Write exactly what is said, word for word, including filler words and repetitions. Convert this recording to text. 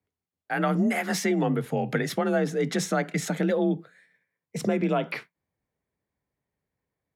And I've never seen one before, but it's one of those, it just like, it's like a little, it's maybe like